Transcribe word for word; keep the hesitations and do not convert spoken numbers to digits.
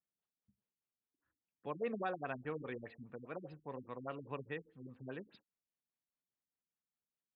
Por mí no va la garantía de reelección, pero gracias por recordarlo, Jorge González.